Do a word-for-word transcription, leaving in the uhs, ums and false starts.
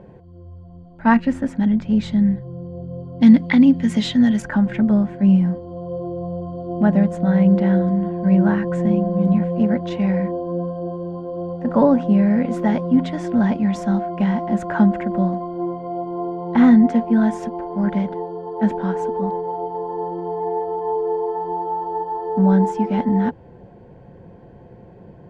Practice this meditation in any position that is comfortable for you, whether it's lying down, relaxing in your favorite chair. The goal here is that you just let yourself get as comfortable and to feel as supported as possible. Once you get in that